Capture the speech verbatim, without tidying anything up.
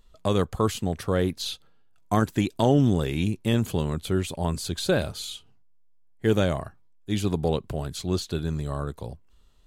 other personal traits aren't the only influencers on success. Here they are. These are the bullet points listed in the article.